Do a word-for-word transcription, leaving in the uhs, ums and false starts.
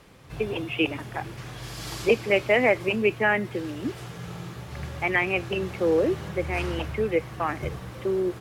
in Sri Lanka. This letter has been returned to me, and I have been told that I need to respond to